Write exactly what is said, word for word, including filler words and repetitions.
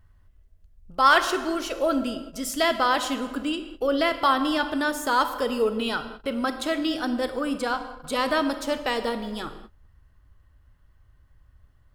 बारश बुरश होंदी जिसलै बारश रुकदी ओल्लै पानी अपना साफ करी ओड़ने आं ते मच्छर नी अंदर होई जा जैदा मच्छर पैदा नी आ